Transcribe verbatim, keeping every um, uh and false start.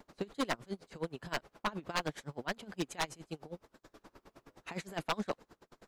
所以这两分球你看八比八的时候完全可以加一些进攻，还是在防守。